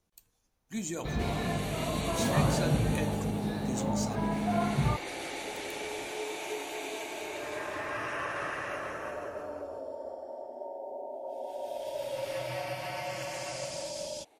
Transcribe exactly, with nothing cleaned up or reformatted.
Plusieurs fois, Jackson est indispensable.